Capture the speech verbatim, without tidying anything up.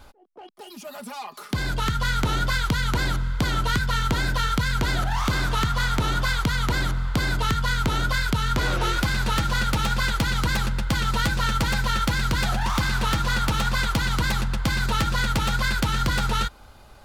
Boom shot attack.